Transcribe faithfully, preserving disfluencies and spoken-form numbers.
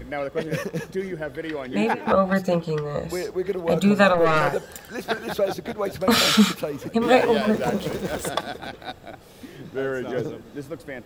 Now the question is, do you have video on YouTube? Maybe I'm overthinking this. We're, we're gonna work I do that a lot. The, let's put it this way, it's a good way to make it. yeah, yeah, exactly. Very good. Awesome. This looks fantastic.